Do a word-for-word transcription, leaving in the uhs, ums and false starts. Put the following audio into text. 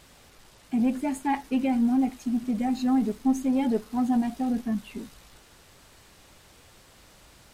Elle exerça également l'activité d'agent et de conseillère de grands amateurs de peinture.